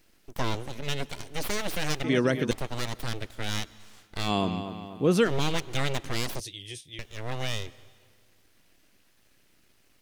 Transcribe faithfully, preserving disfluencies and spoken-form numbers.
So, I mean, this obviously had to be a record that took a lot of time to crack. Um, was there a moment during the process that you just, you, you were like,